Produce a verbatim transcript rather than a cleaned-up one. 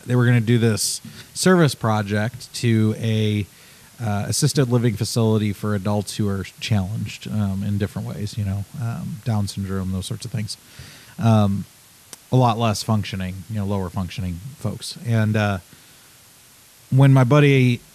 they were going to do this service project to a uh, assisted living facility for adults who are challenged um, in different ways, you know, um, Down syndrome, those sorts of things. Um, a lot less functioning, you know, lower functioning folks. And uh, when my buddy